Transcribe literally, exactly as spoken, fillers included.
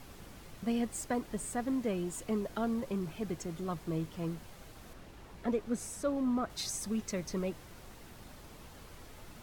They had spent the seven days in uninhibited lovemaking, and it was so much sweeter to make